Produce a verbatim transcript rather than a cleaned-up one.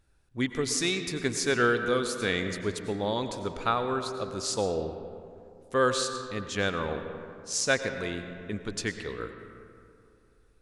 We proceed to consider those things which belong to the powers of the soul, first in general, secondly in particular.